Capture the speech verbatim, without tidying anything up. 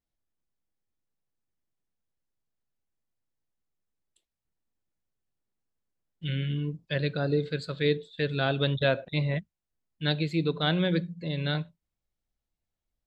हम्म, पहले काले फिर सफेद फिर लाल बन जाते हैं। ना किसी दुकान में बिकते हैं ना।